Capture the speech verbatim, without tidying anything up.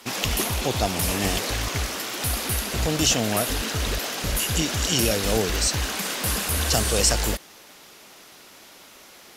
ったもんでね、コンディションはいい、いいアユが多いです。ちゃんと餌食う